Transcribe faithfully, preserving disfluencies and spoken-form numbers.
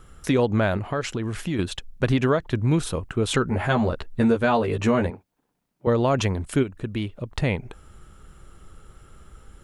The old man harshly refused, but he directed Musso to a certain hamlet in the valley adjoining, where lodging and food could be obtained.